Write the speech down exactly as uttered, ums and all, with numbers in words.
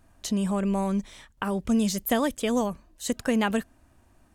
hormón a úplne, že celé telo, všetko je navrch.